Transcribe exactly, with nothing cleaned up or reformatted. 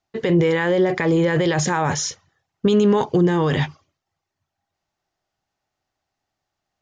dependerá de la calidad de las habas, mínimo una hora.